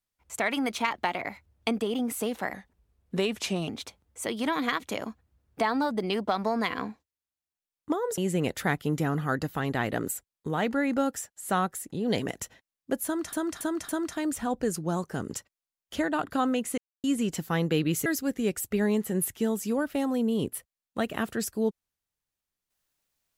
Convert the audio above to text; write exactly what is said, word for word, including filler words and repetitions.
starting the chat better, and dating safer. They've changed, so you don't have to. Download the new Bumble now. Mom's amazing at tracking down hard-to-find items. Library books, socks, you name it. But some, some, some, sometimes help is welcomed. Care dot com makes it easy to find babysitters with the experience and skills your family needs, like after-school